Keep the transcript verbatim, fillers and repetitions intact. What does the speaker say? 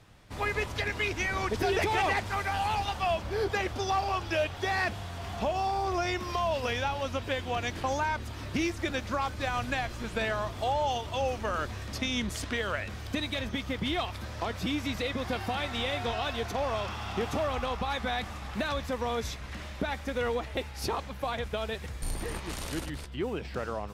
It's gonna be huge! They connect on all of them! They blow him to death! Holy moly, that was a big one. And Collapse, he's gonna drop down next as they are all over Team Spirit. Didn't get his B K B off. Arteezy's able to find the angle on Yatoro. Yatoro, no buyback. Now it's a Roche. Back to their way. Shopify have done it. Could you steal this Shredder on